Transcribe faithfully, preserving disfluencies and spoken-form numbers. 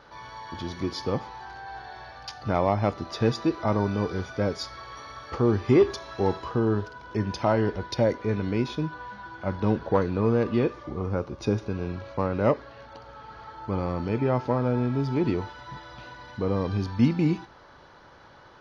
which is good stuff. Now I have to test it. I don't know if that's per hit or per entire attack animation. I don't quite know that yet. We'll have to test it and find out. But uh, maybe I'll find out in this video. But um, his B B